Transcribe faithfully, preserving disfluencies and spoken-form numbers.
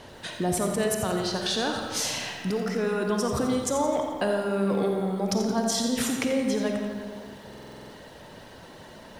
la synthèse par les chercheurs. Donc, euh, dans un premier temps, euh, on entendra Thierry Fouquet direct.